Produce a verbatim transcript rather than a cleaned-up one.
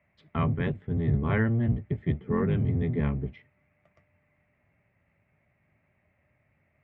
are bad for the environment if you throw them in the garbage.